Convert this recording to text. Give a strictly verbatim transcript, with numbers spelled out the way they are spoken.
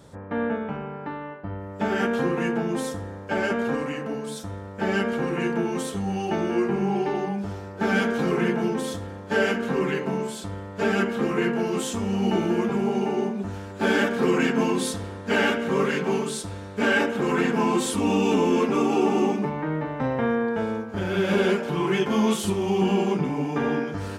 E pluribus, e pluribus, e pluribus unum, e pluribus, e pluribus, e pluribus unum, e pluribus, e pluribus, e pluribus unum, e pluribus unum,